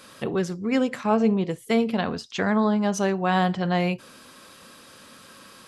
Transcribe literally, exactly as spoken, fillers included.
It was really causing me to think, and I was journaling as I went, and I